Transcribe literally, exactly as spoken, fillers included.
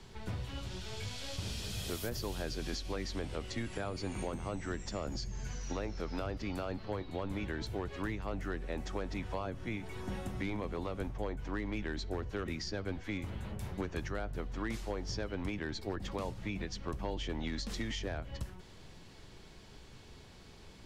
The vessel has a displacement of two thousand one hundred tons, length of ninety-nine point one meters or three hundred twenty-five feet, beam of eleven point three meters or thirty-seven feet, with a draft of three point seven meters or twelve feet. Its propulsion used two shaft.